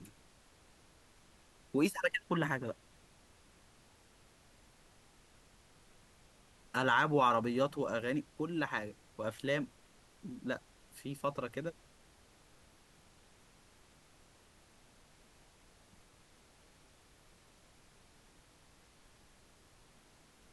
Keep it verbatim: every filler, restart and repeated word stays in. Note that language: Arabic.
وقيس على كده كل حاجه بقى. العاب وعربيات واغاني كل حاجه وافلام. لا، في فتره كده.